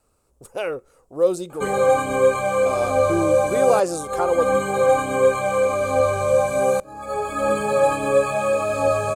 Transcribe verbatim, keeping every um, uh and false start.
Rosie Greer, uh, who realizes kind of what